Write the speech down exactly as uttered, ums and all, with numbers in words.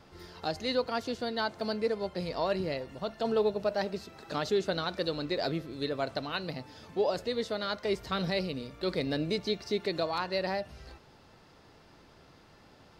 असली जो काशी विश्वनाथ का मंदिर है वो कहीं और ही है। बहुत कम लोगों को पता है कि काशी विश्वनाथ का जो मंदिर अभी वर्तमान में है वो असली विश्वनाथ का स्थान है ही नहीं, क्योंकि नंदी चीख चीख के गवाह दे रहा है